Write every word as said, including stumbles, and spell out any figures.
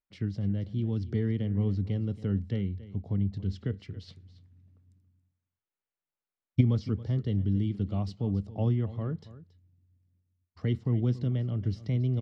and that he was buried and rose again the third day, according to the Scriptures. You must repent and believe the gospel with all your heart. Pray for wisdom and understanding